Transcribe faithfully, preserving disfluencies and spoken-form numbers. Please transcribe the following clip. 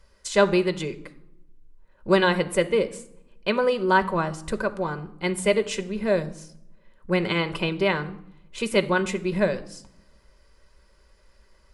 shall be the Duke." When I had said this, Emily likewise took up one, and said it should be hers. When Anne came down, she said one should be hers.